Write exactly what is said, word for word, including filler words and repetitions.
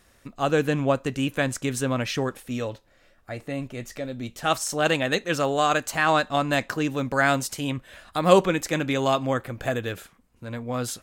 other than what the defense gives them on a short field. I think it's going to be tough sledding. I think there's a lot of talent on that Cleveland Browns team. I'm hoping it's going to be a lot more competitive than it was